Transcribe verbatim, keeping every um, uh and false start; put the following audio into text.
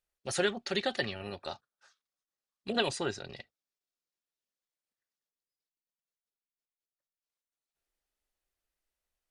まあ、それも取り方によるのか。まあ、でもそうですよね。